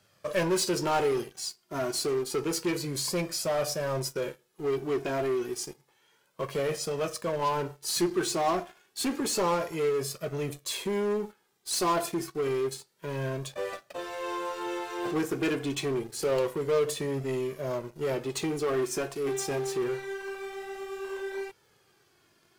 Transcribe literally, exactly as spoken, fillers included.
And this does not alias. Uh, so, so this gives you sync saw sounds that without aliasing. Okay, so let's go on. Super saw. Super saw is, I believe, two sawtooth waves and with a bit of detuning. So if we go to the, um, yeah, detune's already set to eight cents here.